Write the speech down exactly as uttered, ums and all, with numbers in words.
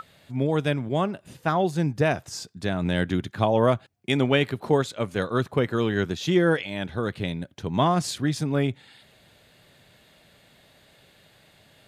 More than one thousand deaths down there due to cholera. In the wake, of course, of their earthquake earlier this year and Hurricane Tomas recently.